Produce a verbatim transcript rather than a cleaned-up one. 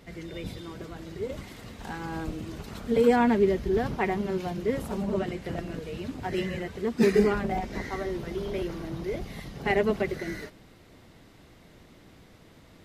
ஜெனரேஷனோட வந்து பிள்ளையான விதத்தில் படங்கள் வந்து சமூக வலைத்தளங்கள்லையும் அதே நேரத்தில் பொதுவான தகவல் வழியிலையும் வந்து பரவப்படுகின்றது.